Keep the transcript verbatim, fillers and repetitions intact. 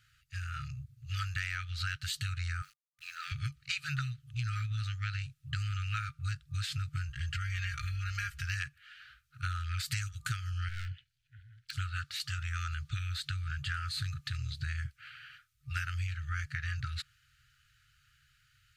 Um, one day I was at the studio, you know, even though, you know, I wasn't really doing a lot with, with Snoop and, and Dre and all of them after that, um, I still would come around. I was at the studio, and then Paul Stewart and John Singleton was there. Let them hear the record, and those